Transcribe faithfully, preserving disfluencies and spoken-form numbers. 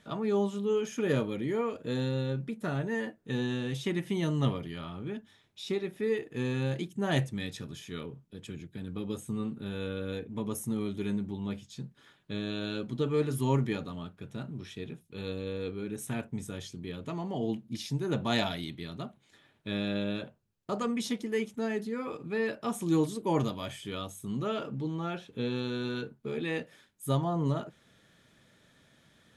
Ama yolculuğu şuraya varıyor. Ee, bir tane e, şerifin yanına varıyor abi. Şerifi e, ikna etmeye çalışıyor çocuk. Hani babasının e, babasını öldüreni bulmak için. E, Bu da böyle zor bir adam hakikaten bu şerif. E, böyle sert mizaçlı bir adam ama o işinde de bayağı iyi bir adam. E, Adam bir şekilde ikna ediyor ve asıl yolculuk orada başlıyor aslında. Bunlar e, böyle zamanla